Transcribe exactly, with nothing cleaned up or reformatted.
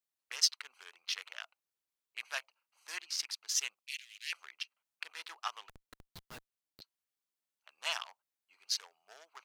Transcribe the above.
best converting checkout. In fact, thirty-six percent better on average compared to other listings. And now, you can sell more with